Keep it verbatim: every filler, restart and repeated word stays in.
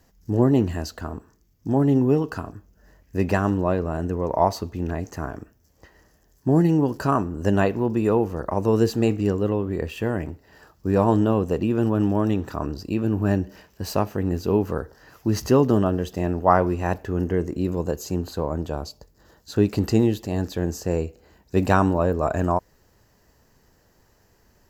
Morning has come. Morning will come. V'gam laila, and there will also be nighttime. Morning will come. The night will be over. Although this may be a little reassuring, we all know that even when morning comes, even when the suffering is over, we still don't understand why we had to endure the evil that seemed so unjust. So he continues to answer and say, V'gam laila, and all